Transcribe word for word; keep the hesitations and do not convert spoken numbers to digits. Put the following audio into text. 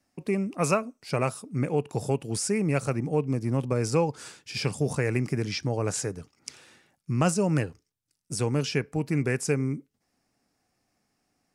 פוטין עזר, שלח מאות כוחות רוסים יחד עם עוד מדינות באזור ששלחו חיילים כדי לשמור על הסדר. מה זה אומר? זה אומר שפוטין בעצם